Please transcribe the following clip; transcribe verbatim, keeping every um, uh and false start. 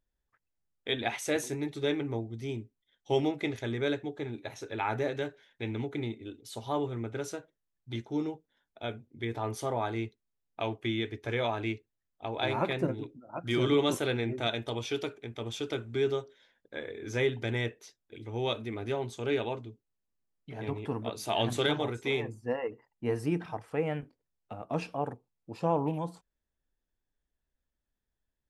الاحساس ان انتوا دايما موجودين. هو ممكن، خلي بالك، ممكن الإحس... العداء ده، لان ممكن ي- صحابه في المدرسه بيكونوا آه، بيتعنصروا عليه، او بي... بيتريقوا عليه، او ايا بالعكس يا كان. دكتور، بالعكس يا بيقولوا له دكتور. مثلا انت انت بشرتك انت بشرتك بيضه آه، زي البنات، اللي هو دي، ما دي عنصريه برضو. يا يعني دكتور آه، ب- انا مش عنصريه فاهم عنصريه مرتين. ازاي. يزيد حرفيا آه، اشقر وشعره لونه اصفر.